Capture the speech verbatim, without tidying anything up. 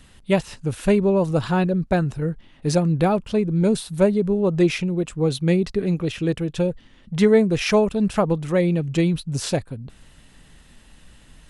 Yet the fable of the Hind and Panther is undoubtedly the most valuable addition which was made to English literature during the short and troubled reign of James the Second.